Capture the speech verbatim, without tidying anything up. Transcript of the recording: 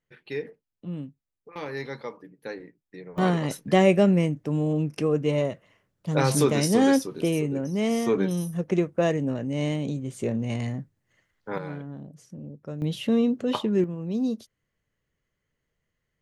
エフケー うん。は映画館で見たいっていうのはありまはい。すね。大画面とも音響で楽あ、しみたいそうです、そうです、そうです、なっていうそうです。のね。うん。そうです。迫力あるのはね、いいですよね。はい。はい。そうか、ミッションインポッシブルも見に行き